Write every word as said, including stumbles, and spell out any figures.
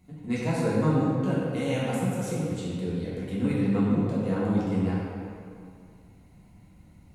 Nel caso del mammut è abbastanza semplice in teoria, perché noi del mammut abbiamo il D N A.